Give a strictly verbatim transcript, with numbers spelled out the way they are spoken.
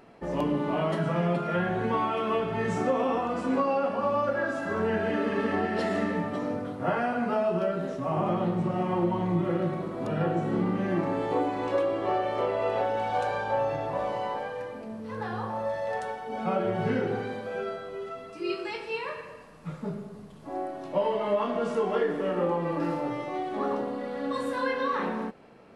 Sometimes I thank my lucky stars, my heart is free, and other times I wonder where's the me. Hello. How do you do? Do you live here? Oh no, I'm just a wayfarer on the river.